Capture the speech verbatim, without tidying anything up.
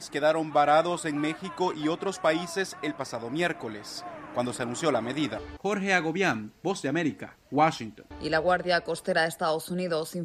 quedaron varados en México y otros países el pasado miércoles, cuando se anunció la medida. Jorge Agobián, Voz de América, Washington. Y la Guardia Costera de Estados Unidos